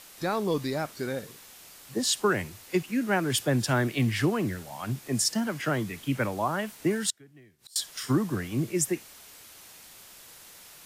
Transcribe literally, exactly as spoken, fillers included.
Download the app today. This spring, if you'd rather spend time enjoying your lawn instead of trying to keep it alive, there's good news. TruGreen is the